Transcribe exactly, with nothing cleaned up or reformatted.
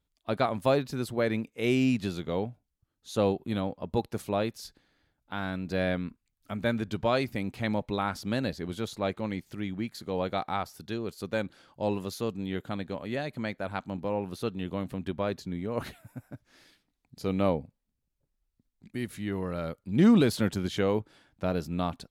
I got invited to this wedding ages ago. So, you know, I booked the flights, and um, and then the Dubai thing came up last minute. It was just like only three weeks ago I got asked to do it. So then all of a sudden you're kind of going, yeah, I can make that happen. But all of a sudden you're going from Dubai to New York. So no, if you're a new listener to the show, that is not